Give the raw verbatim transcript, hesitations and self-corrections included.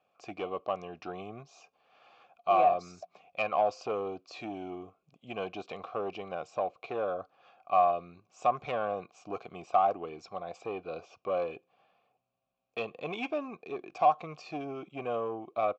to give up on their dreams. Um, yes. And also to, you know, just encouraging that self-care. Um, some parents look at me sideways when I say this, but, and, and even talking to, you know, uh,